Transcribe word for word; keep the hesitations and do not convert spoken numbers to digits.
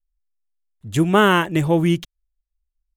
Jumaa nĩho wiki